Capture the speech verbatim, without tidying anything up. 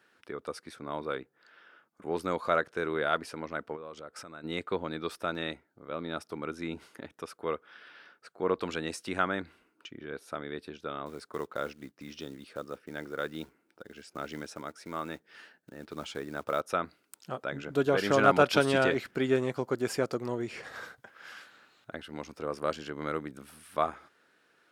Tie otázky sú naozaj rôzneho charakteru. Ja by som možno aj povedal, že ak sa na niekoho nedostane, veľmi nás to mrzí. Je to skôr, skôr o tom, že nestíhame. Čiže sami viete, že naozaj skoro každý týždeň vychádza Finax Radi, takže snažíme sa maximálne. Nie je to naša jediná práca. A takže do ďalšieho verím, natáčania ich príde niekoľko desiatok nových. Takže možno treba zvážiť, že budeme robiť dva